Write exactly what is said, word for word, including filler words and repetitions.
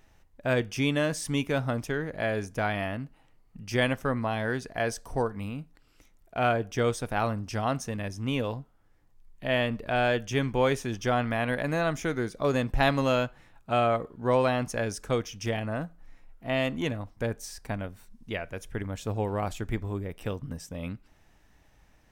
Uh, Gina Smika Hunter as Diane. Jennifer Myers as Courtney. Uh, Joseph Allen Johnson as Neil. And uh, Jim Boyce as John Manor. And then I'm sure there's... Oh, then Pamela uh, Rolance as Coach Jana. And, you know, that's kind of... Yeah, that's pretty much the whole roster of people who get killed in this thing.